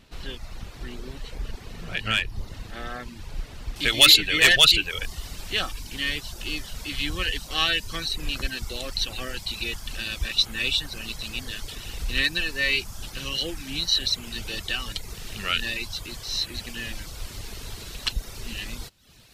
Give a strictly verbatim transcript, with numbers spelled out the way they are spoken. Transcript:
to relaunch it. Right, right. Um, if it wants to do it, it wants to do it. Yeah, you know, if if if you would, if I constantly going to dart Sahara to get uh, vaccinations or anything in there, you know, at the end of the day, the whole immune system is going to go down. Right. You know, it's it's it's going to, you know,